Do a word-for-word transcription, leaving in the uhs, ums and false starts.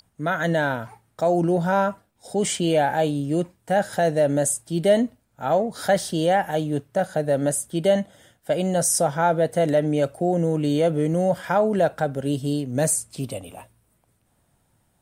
معنى قولها خشي أن يتخذ مسجدا أو خشي أن يتخذ مسجدا فإن الصحابة لم يكونوا ليبنوا حول قبره مسجدا.